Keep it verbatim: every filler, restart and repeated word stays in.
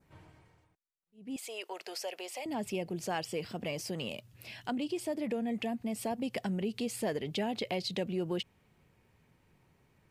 BBC Urdu service है नाजिया गुलजार से खबरें सुनिए। अमरीकी सदर डोनाल्ड ट्रंप ने साबिक अमरीकी सदर जॉर्ज एच डब्ल्यू बुश